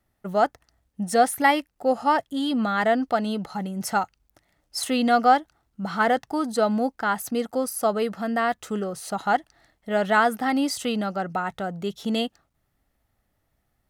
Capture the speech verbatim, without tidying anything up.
पर्वत, जसलाई कोह ई मारन पनि भनिन्छ, श्रीनगर, भारतको जम्मू काश्मीरको सबैभन्दा ठुलो सहर र राजधानी श्रीनगरबाट देखिने